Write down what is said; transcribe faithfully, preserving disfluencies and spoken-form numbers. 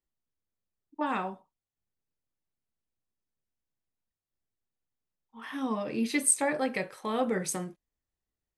Wow. Wow. You should start like a club or something.